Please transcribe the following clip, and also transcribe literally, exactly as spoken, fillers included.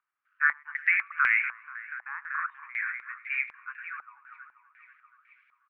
At the same time, that Australia received a new logo.